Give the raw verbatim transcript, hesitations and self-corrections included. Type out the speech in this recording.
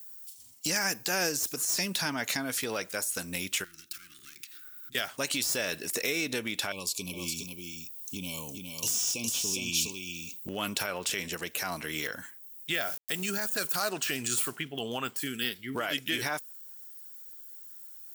Yeah, it does. But at the same time, I kind of feel like that's the nature of the title. Like, yeah, like you said, if the A E W title is going to be, going to be, you know, you know, essentially, essentially one title change every calendar year. Yeah, and you have to have title changes for people to want to tune in. You right. really do. You have.